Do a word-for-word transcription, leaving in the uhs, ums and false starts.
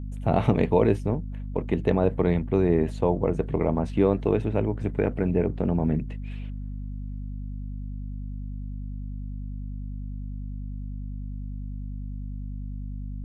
hasta mejores, ¿no? Porque el tema de, por ejemplo, de softwares, de programación, todo eso es algo que se puede aprender autónomamente.